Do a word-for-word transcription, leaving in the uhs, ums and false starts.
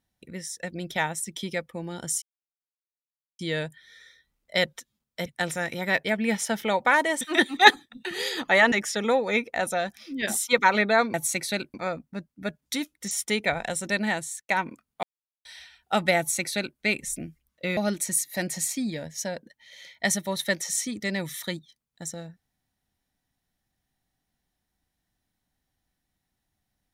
hvis at min kæreste kigger på mig og siger, at, at altså, jeg, jeg bliver så flov. Bare det sådan. Og jeg er en seksolog, ikke? Altså, ja. Det siger bare lidt om, at seksuelt, hvor, hvor, hvor dybt det stikker, altså den her skam at være et seksuelt væsen. I forhold til fantasier, så altså vores fantasi, den er jo fri. Altså